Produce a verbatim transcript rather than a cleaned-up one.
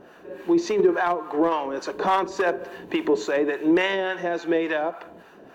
we seem to have outgrown. It's a concept, people say, that man has made up.